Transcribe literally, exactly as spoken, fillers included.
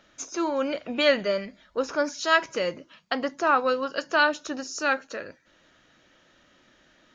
Stone building was constructed and the tower was attached to the structure.